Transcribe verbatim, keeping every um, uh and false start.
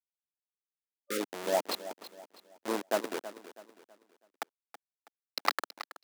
room temperature.